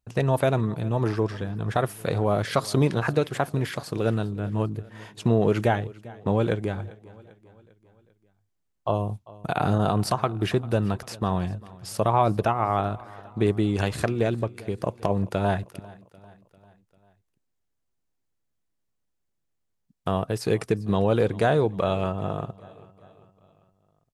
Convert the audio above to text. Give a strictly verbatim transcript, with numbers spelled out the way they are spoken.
هتلاقي ان هو فعلا ان هو مش جورج. يعني انا مش عارف هو الشخص مين، انا لحد دلوقتي مش عارف مين الشخص اللي غنى الموال ده. اسمه ارجعي، موال ارجعي. اه، انا انصحك بشدة انك تسمعه يعني. الصراحة البتاع بي بي هيخلي قلبك يتقطع وانت قاعد كده. اه، اس- اكتب موال ارجعي وابقى